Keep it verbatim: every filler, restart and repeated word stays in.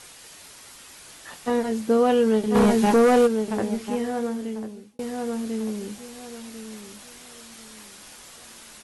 خمس دول من خمس دول من العالم فيها نهر النيل فيها نهر النيل